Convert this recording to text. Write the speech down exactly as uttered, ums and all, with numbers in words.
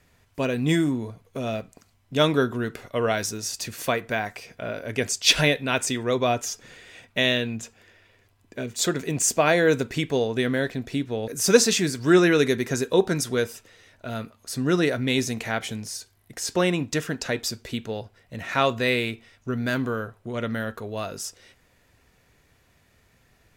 But a new, uh, younger group arises to fight back uh, against giant Nazi robots and uh, sort of inspire the people, the American people. So this issue is really, really good because it opens with um, some really amazing captions explaining different types of people and how they remember what America was.